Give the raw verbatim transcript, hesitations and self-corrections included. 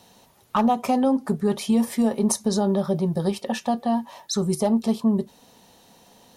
Anerkennung gebührt hierfür insbesondere dem Berichterstatter sowie sämtlichen Mit